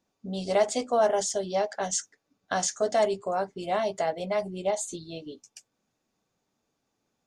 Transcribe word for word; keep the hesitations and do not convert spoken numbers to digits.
Migratzeko arrazoiak askotarikoak dira eta denak dira zilegi.